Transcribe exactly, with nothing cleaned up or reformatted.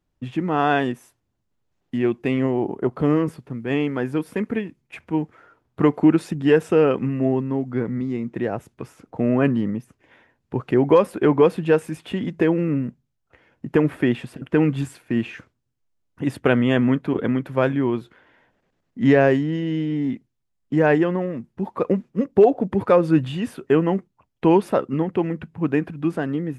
demais. E eu tenho, eu canso também, mas eu sempre, tipo, procuro seguir essa monogamia, entre aspas, com animes. Porque eu gosto, eu gosto de assistir e ter um, e ter um fecho, sempre ter um desfecho. Isso pra mim é muito, é muito valioso. E aí, e aí eu não, por ca- um, um pouco por causa disso, eu não tô, sa- não tô muito por dentro dos animes